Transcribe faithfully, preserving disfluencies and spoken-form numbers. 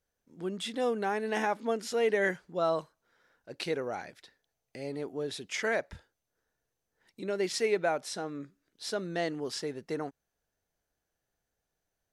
Wouldn't you know, nine and a half months later, well, a kid arrived. And it was a trip. You know, they say about some, some men will say that they don't